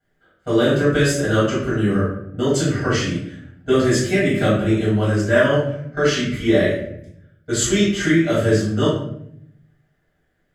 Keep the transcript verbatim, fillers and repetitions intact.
Philanthropist and entrepreneur Milton Hershey built his candy company in what is now Hershey, P A. The sweet treat of his milk